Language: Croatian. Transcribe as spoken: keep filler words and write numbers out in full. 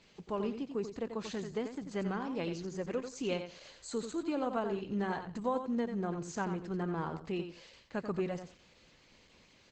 politiku iz preko šezdeset zemalja izuzev Rusije su sudjelovali na dvodnevnom samitu na Malti kako bi